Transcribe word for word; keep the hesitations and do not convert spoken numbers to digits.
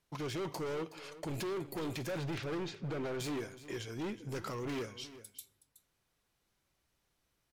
L'oxidació d'alcohol contenen quantitats diferents d'energia, és a dir, de calories.